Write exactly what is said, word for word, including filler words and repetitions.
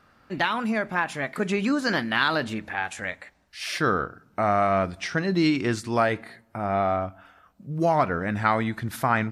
Down here, Patrick. Could you use an analogy, Patrick? Sure. Uh, the Trinity is like uh, water and how you can find